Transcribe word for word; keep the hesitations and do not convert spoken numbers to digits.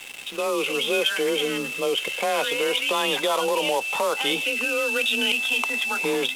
those resistors and those capacitors, things got a little more perky. Here's